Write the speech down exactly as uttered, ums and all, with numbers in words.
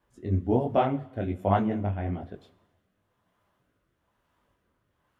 in Burbank, Kalifornien beheimatet.